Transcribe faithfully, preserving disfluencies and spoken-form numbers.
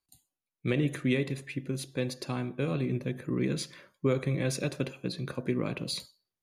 Many creative people spend time early in their careers working as advertising copywriters.